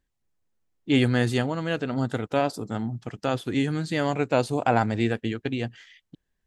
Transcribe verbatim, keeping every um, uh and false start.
Y ellos me decían, bueno, mira, tenemos este retazo, tenemos este retazo. Y ellos me enseñaban retazos a la medida que yo quería.